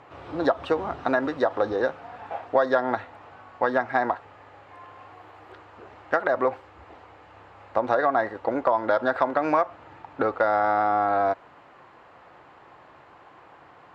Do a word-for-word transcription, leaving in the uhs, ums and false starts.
nó dập xuống á. Anh em biết dập là vậy á, hoa văn này, hoa văn hai mặt rất đẹp luôn. Tổng thể con này cũng còn đẹp nha, không cắn mớp được. À...